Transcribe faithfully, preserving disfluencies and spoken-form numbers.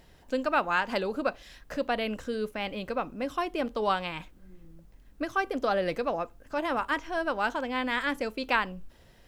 ซึ่งก็แบบว่าถ่ายรูปคือแบบคือประเด็นคือแฟนเองก็แบบไม่ค่อยเตรียมตัวไงไม่ค่อยเตรียมตัวอะไรเลยก็บอกว่าเขาถามว่าอ่ะเธอแบบว่าขอแต่งงานนะอ่ะเซลฟี่กัน